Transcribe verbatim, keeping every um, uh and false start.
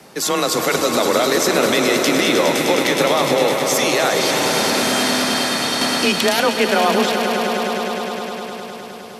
Son las ofertas laborales en Armenia y Quindío, porque trabajo sí hay. Y claro que trabajo sí.